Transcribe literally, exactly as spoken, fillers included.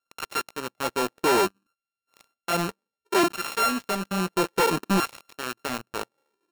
particular puzzle solved. Um, so to find something for certain each, for example,